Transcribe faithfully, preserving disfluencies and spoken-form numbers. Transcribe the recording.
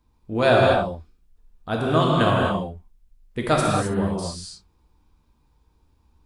Well, I do not know the customary ones.